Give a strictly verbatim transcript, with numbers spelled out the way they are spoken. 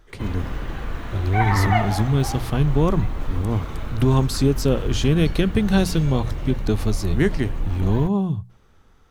Kinder. Ja, Sommer, Sommer ist auch fein warm. Ja. Du hast jetzt eine schöne Campingheizung gemacht, Birgdorfer See. Wirklich? Ja.